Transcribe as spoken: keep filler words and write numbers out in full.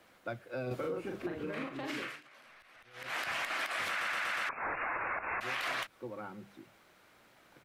Tak, e, to všetky v rámci.